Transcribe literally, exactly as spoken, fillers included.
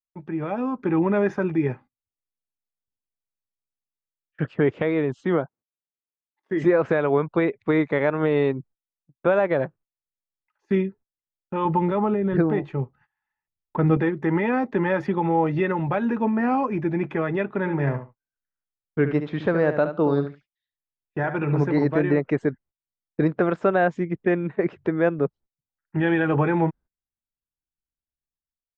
En privado, pero una vez al día. Porque me caguen encima. Sí, Sí, o sea, el weón puede, puede cagarme en toda la cara. sí. O pongámosle en el Como, pecho. Cuando te, te mea, te mea así como llena un balde con meado y te tenés que bañar con el meado. pero que chucha me da tanto, weón. Ya, pero no Como sé, pues que varios. tendrían que ser treinta personas así que estén, que estén meando. Ya, mira, lo ponemos